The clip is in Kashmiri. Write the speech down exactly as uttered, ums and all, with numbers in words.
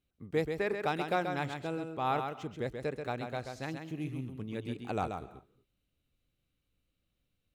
بھترکانیکا نیشنل پارک چھُ بھترکانیکا سینکچری ہُنٛد بُنیٲدی علاقہٕ۔